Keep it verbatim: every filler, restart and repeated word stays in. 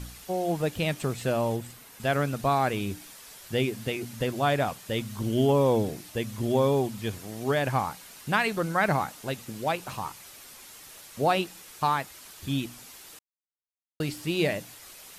all the cancer cells that are in the body, they they they light up. They glow. They glow just red hot. Not even red hot, like white hot. White hot heat. You see it